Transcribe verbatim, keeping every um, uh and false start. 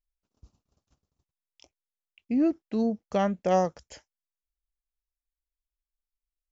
ютуб контакт